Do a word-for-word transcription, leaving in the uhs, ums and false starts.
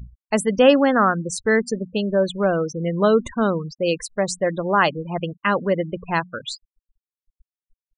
As the day went on, the spirits of the Fingoes rose, and in low tones they expressed their delight at having outwitted the Kaffirs.